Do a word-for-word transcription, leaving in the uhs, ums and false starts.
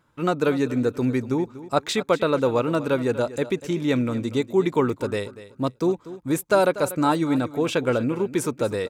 ವರ್ಣದ್ರವ್ಯದಿಂದ ತುಂಬಿದ್ದು ಅಕ್ಷಿಪಟಲದ ವರ್ಣದ್ರವ್ಯದ ಎಪಿಥೀಲಿಯಂನೊಂದಿಗೆ ಕೂಡಿಕೊಳ್ಳುತ್ತದೆ ಮತ್ತು ವಿಸ್ತಾರಕ ಸ್ನಾಯುವಿನ ಕೋಶಗಳನ್ನು ರೂಪಿಸುತ್ತದೆ.